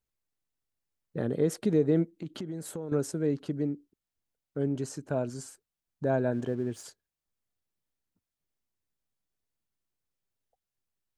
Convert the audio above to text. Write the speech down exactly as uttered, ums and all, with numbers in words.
Yani eski dediğim iki bin sonrası ve iki bin öncesi tarzı değerlendirebilirsin.